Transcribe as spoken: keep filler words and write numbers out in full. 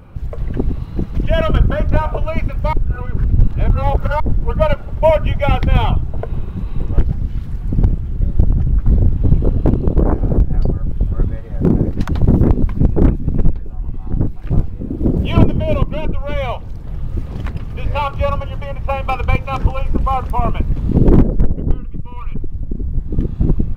Gentlemen, Baytown Police and fire. We're going to board you guys now. You in the middle, grab the rail. This time, gentlemen, you're being detained by the Baytown Police and Fire Department. Prepare to be boarded.